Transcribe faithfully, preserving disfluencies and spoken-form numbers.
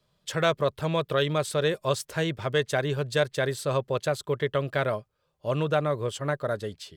ତା'ଛଡା ପ୍ରଥମ ତ୍ରୈମାସରେ ଅସ୍ଥାୟୀ ଭାବେ ଚାରିହଜାର ଚାରିଶହ ପଚାଶ କୋଟି ଟଙ୍କାର ଅନୁଦାନ ଘୋଷଣା କରାଯାଇଛି ।